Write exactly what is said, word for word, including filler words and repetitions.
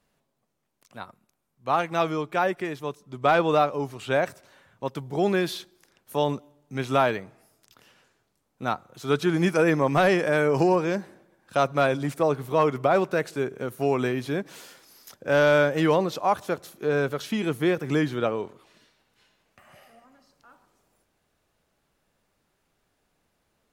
Nou, waar ik naar wil kijken is wat de Bijbel daarover zegt, wat de bron is van misleiding. Nou, zodat jullie niet alleen maar mij eh, horen, gaat mijn lieftallige vrouw de Bijbelteksten eh, voorlezen. Uh, in Johannes acht, vers, uh, vers vierenveertig lezen we daarover. Johannes acht.